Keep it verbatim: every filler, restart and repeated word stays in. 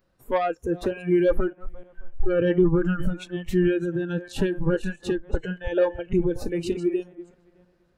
Fast channel we refer to a radio button functionality rather than a check button. Check button allow multiple selection within